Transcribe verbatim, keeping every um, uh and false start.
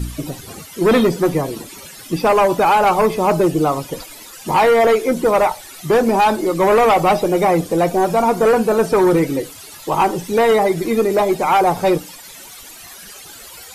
ولي اسمك يا رجال إن شاء الله تعالى هوش هذا يدلنا بس معايا لي أنت ورا بمهان قبل الله باش نجاهز لكن هذا هذا لن دلسه ورجلي وعن إسلامه بإذن الله تعالى خير